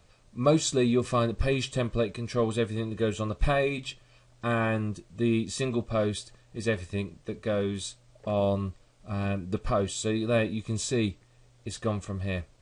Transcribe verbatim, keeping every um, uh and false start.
Mostly you'll find the page template controls everything that goes on the page, and the single post is everything that goes on um, the post. So there you can see it's gone from here.